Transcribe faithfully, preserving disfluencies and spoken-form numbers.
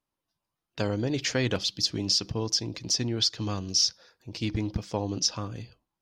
There are many trade-offs between supporting continuous commands and keeping performance high.